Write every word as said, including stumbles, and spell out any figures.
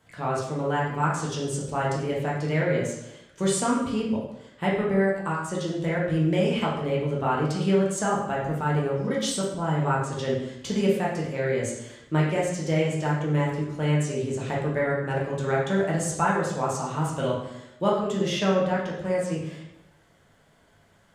caused from a lack of oxygen supply to the affected areas. For some people, hyperbaric oxygen therapy may help enable the body to heal itself by providing a rich supply of oxygen to the affected areas. My guest today is Doctor Matthew Clancy. He's a hyperbaric medical director at Aspirus Wausau Hospital. Welcome to the show, Doctor Clancy.